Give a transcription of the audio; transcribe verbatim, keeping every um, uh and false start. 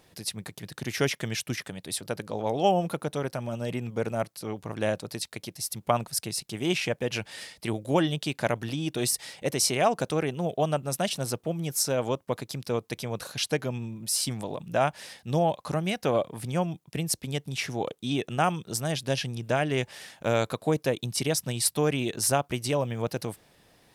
этими какими-то крючочками, штучками. То есть вот эта головоломка, которой там Анарин Бернард управляет, вот эти какие-то стимпанковские всякие вещи, опять же, треугольники, корабли. То есть это сериал, который, ну, он однозначно запомнится вот по каким-то вот таким вот хэштегам, символам, да. Но кроме этого в нем, в принципе, нет ничего. И нам, знаешь, даже не дали э, какой-то интересной истории за пределами вот этого